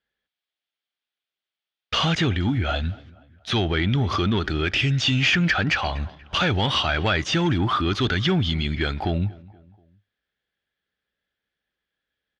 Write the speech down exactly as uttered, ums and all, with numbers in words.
他叫刘源，作为诺和诺德天津生产厂派往海外交流合作的又一名员工。